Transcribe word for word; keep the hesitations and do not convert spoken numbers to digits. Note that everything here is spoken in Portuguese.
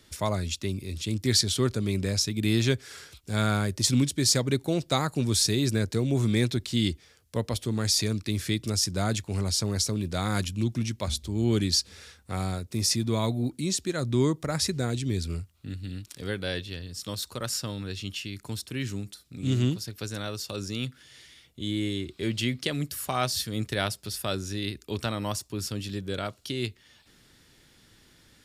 Fala, a gente, tem, a gente é intercessor também dessa igreja uh, e tem sido muito especial poder contar com vocês, né? Até o movimento que o próprio pastor Marciano tem feito na cidade com relação a essa unidade, núcleo de pastores, uh, tem sido algo inspirador para a cidade mesmo. Né? Uhum, é verdade, é esse nosso coração, né? A gente construir junto, ninguém uhum. consegue fazer nada sozinho. E eu digo que é muito fácil, entre aspas, fazer ou estar tá na nossa posição de liderar, porque